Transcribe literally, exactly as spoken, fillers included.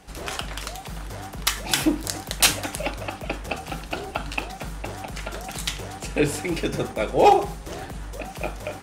잘생겨졌다고?